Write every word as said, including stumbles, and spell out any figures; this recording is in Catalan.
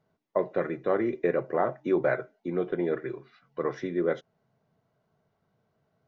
El territori era pla i obert i no tenia rius, però sí diverses.